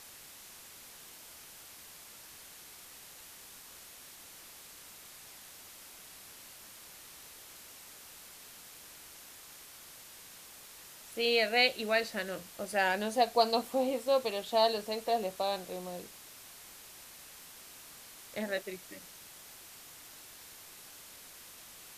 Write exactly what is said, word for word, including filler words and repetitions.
Sí, re, igual ya no. O sea, no sé cuándo fue eso, pero ya los extras les pagan re mal. Es re triste.